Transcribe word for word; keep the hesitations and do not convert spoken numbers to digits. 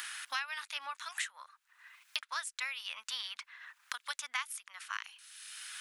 Why were not they more punctual? It was dirty indeed, but what did that signify?